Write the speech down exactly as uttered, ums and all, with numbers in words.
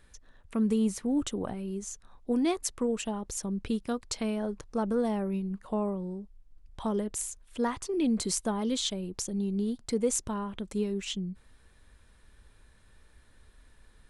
from these waterways, or nets brought up some peacock-tailed Flabellarian coral. Polyps flattened into stylish shapes and unique to this part of the ocean.